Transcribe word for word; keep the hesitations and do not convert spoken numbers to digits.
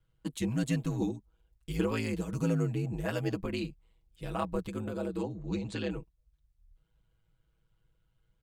చిన్న జంతువు ఇరవై ఐదు అడుగుల నుండి నేలమీద పడి ఎలా బతికుండగలదో ఊహించలేను.